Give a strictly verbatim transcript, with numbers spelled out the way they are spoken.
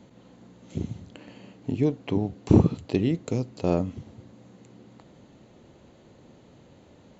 ютуб три кота